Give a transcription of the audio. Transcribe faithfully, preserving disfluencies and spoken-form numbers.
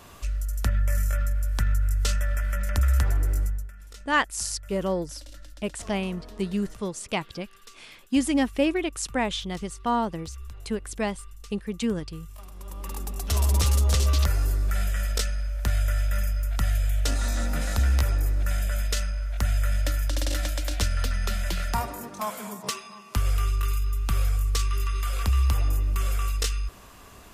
"That's Skittles," exclaimed the youthful skeptic, using a favorite expression of his father's to express incredulity. Talking about